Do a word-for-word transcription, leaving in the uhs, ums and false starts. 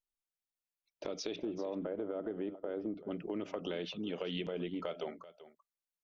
Tatsächlich waren beide Werke wegweisend und ohne Vergleich in ihrer jeweiligen Gattung.